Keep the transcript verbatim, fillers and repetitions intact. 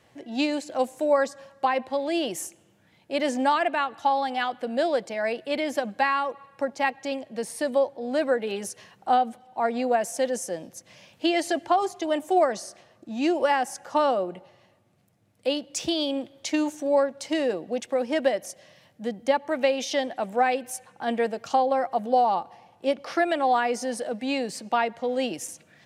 use of force by police. It is not about calling out the military. It is about protecting the civil liberties of our U S citizens. He is supposed to enforce U S Code eighteen two forty-two, which prohibits the deprivation of rights under the color of law. It criminalizes abuse by police.